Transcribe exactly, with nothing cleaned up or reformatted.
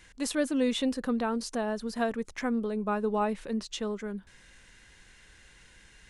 This resolution to come downstairs was heard with trembling by the wife and children.